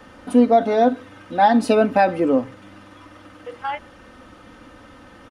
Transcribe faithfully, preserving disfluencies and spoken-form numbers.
We got here nine seven five zero.